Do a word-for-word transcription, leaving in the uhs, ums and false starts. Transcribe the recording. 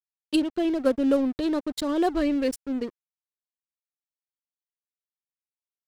ఇరుకైన గదుల్లో ఉంటే నాకు చాలా భయం వేస్తుంది.